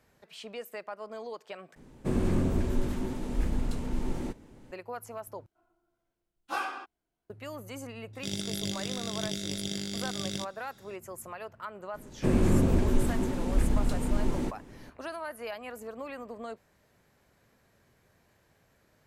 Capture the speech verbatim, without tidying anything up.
Бедствие подводной лодки. Далеко от Севастополя. Вступил с дизель-электрической субмарины «Новороссийск». В заданный квадрат вылетел самолет Ан двадцать шесть. С него десантировалась спасательная группа. Уже на воде они развернули надувной